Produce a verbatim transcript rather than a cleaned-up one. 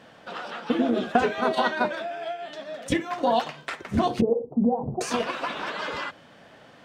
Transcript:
Do you know what? Do you know what? Cocky. Yeah.